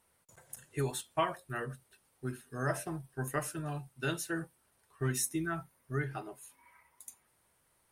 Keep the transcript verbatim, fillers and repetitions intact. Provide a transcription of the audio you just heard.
He was partnered with Russian professional dancer Kristina Rihanoff.